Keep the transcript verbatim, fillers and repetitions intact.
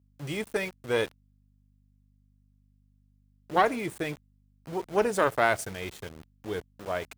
do you think that, why do you think, what is our fascination with, like,